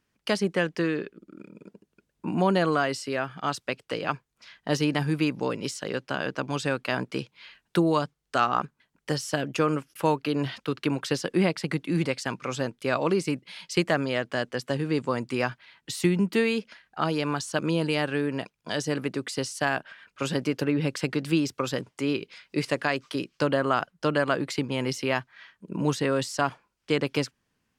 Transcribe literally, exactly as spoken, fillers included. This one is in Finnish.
käsitelty monenlaisia aspekteja siinä hyvinvoinnissa, jota, jota museokäynti tuottaa. Tässä John Fogin tutkimuksessa yhdeksänkymmentäyhdeksän prosenttia olisi sitä mieltä, että sitä hyvinvointia syntyi. Aiemmassa Mieli ry:n selvityksessä prosentit oli yhdeksänkymmentäviisi prosenttia, yhtä kaikki todella, todella yksimielisiä museoissa, tiedekeskuksissa.